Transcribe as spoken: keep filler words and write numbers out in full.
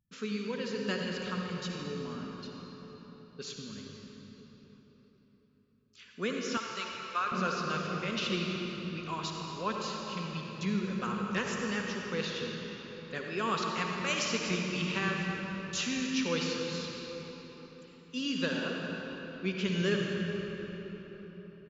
For you, what is it that has come into your mind this morning? When something bugs us enough, eventually we ask, what can we do about it? That's the natural question that we ask. And basically we have two choices. Either we can live